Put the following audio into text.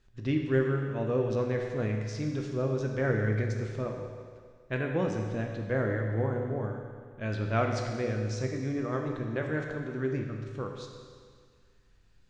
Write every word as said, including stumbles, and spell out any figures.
The deep river, although it was on their flank, seemed to flow as a barrier against the foe. And it was, in fact, a barrier more and more, as without its command the Second Union Army could never have come to the relief of the First.